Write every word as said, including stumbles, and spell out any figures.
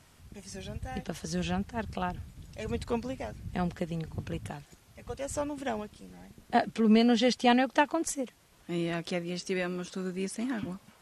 Para fazer o jantar. E para fazer o jantar, claro. É muito complicado. É um bocadinho complicado. Acontece só no verão aqui, não é? Ah, pelo menos este ano é o que está a acontecer. E aqui há dias estivemos todo o dia sem água.